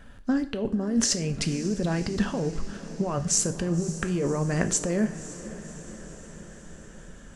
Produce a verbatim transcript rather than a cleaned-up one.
I don't mind saying to you that I did hope once that there would be a romance there.